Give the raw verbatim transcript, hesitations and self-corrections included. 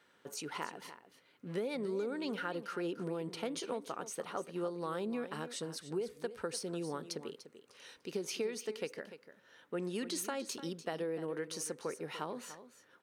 you have. Then learning how to create more intentional thoughts that help you align your actions with the person you want to be. Because here's the kicker. When you decide to eat better in order to support your health,